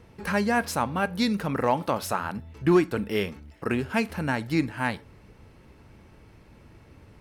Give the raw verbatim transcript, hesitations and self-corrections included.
ทายาทสามารถยื่นคำร้องต่อศาลด้วยตนเองหรือให้ทนายยื่นให้